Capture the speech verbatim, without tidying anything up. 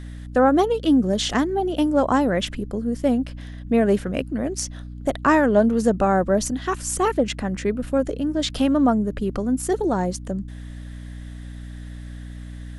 There are many English and many Anglo-Irish people who think, merely from ignorance, that Ireland was a barbarous and half-savage country before the English came among the people and civilized them.